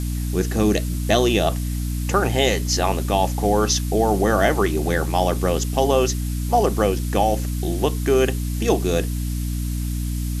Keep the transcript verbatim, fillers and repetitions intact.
with code BELLYUP. Turn heads on the golf course or wherever you wear Mahler Bros polos. Mahler Bros Golf. Look good, feel good,